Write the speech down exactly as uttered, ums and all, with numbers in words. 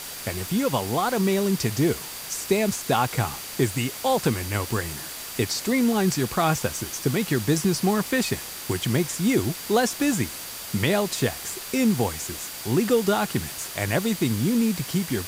And if you have a lot of mailing to do, Stamps dot com is the ultimate no-brainer. It streamlines your processes to make your business more efficient, which makes you less busy. Mail checks, invoices, legal documents, and everything you need to keep your